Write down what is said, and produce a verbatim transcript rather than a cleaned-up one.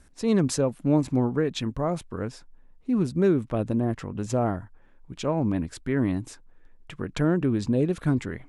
Seeing himself once more rich and prosperous, he was moved by the natural desire, which all men experience, to return to his native country.